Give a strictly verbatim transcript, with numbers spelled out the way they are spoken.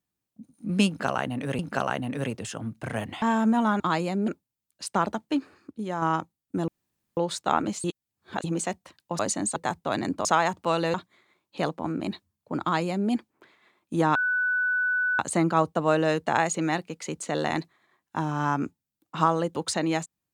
Minkälainen, yri, minkälainen yritys on Brönö? Ää, me ollaan aiemmin startuppi ja me alustaa, missä ihmiset oisensa tämä toinen osaajat voi löytää helpommin kuin aiemmin. Ja sen kautta voi löytää esimerkiksi itselleen ää, hallituksen